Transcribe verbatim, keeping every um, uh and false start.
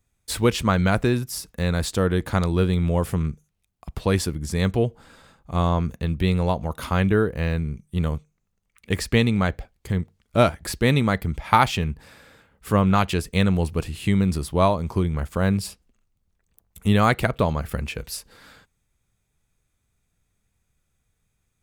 switched my methods and I started kind of living more from a place of example, um, and being a lot more kinder, and, you know, expanding my, uh, expanding my compassion from not just animals, but to humans as well, including my friends. You know, I kept all my friendships.